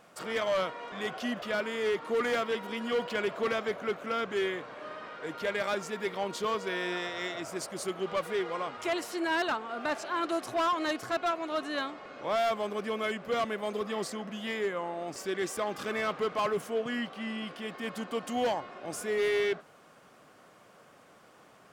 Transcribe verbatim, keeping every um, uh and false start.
L'équipe qui allait coller avec Vrignot, qui allait coller avec le club et, et qui allait réaliser des grandes choses et, et, et c'est ce que ce groupe a fait. Voilà. Quelle finale, match un, deux, trois, on a eu très peur vendredi. Hein. Ouais, vendredi on a eu peur, mais vendredi on s'est oublié, on s'est laissé entraîner un peu par l'euphorie qui, qui était tout autour. On s'est